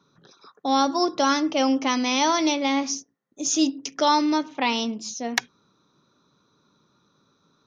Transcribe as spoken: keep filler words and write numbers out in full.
Ha avuto anche un cameo nella sitcom Friends.